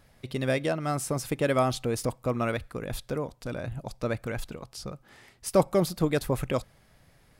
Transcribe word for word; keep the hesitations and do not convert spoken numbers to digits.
gick in i väggen, men sen så fick jag revansch då i Stockholm några veckor efteråt, eller åtta veckor efteråt. Så i Stockholm så tog jag två fyrtioåtta